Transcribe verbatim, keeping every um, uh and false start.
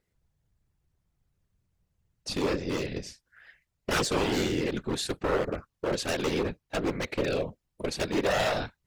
Sí, así es. Eso y el gusto por, por salir también me quedó, por salir a,